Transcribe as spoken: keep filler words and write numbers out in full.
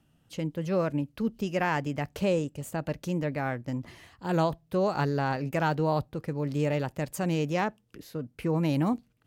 cento giorni, tutti i gradi da K, che sta per kindergarten, all'otto, al grado otto, che vuol dire la terza media, più o meno,